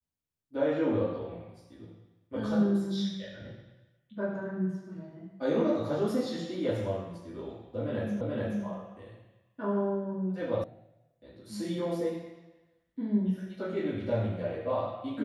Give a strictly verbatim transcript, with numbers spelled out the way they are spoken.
大丈夫だと思うんですけど。まあ、う過剰摂取ん。みたいなね。がダメなんですかね。あ、世の中過剰摂取していいやつもあるんですけど、ダメなやつ、ダメなやつもあるんで、ああー、例えば、えっと、水溶性、うん。水に溶けるビタミンであれば、いく